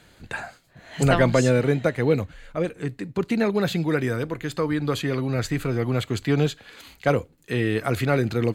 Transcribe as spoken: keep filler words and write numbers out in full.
Una Estamos... campaña de renta que, bueno, a ver, eh, tiene alguna singularidad, ¿eh? Porque he estado viendo así algunas cifras y algunas cuestiones. Claro, eh, al final, entre lo